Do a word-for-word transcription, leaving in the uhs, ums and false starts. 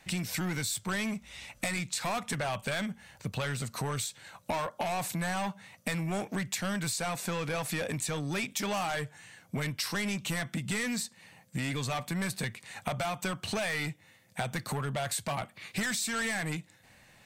through the spring, and he talked about them. The players, of course, are off now and won't return to South Philadelphia until late July when training camp begins. The Eagles optimistic about their play at the quarterback spot. Here's Sirianni